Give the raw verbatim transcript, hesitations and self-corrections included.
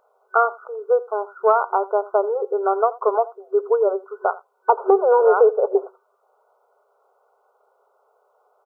infliger ton choix à ta famille et maintenant comment tu te débrouilles avec tout ça. Absolument. Voilà.